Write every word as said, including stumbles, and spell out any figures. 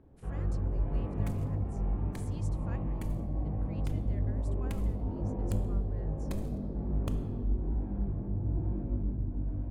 frantically waved their hands, ceased firing, and greeted their erstwhile enemies as comrades.